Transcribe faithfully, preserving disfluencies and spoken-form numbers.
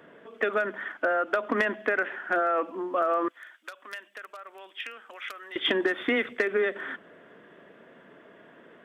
Көптөгөн документтер документтер бар болчу. Ошонун ичинде сейфтеги